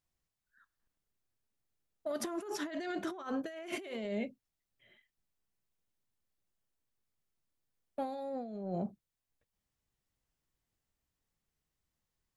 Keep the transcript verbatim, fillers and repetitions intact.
어, 장사 잘 되면 더 안 돼. 어,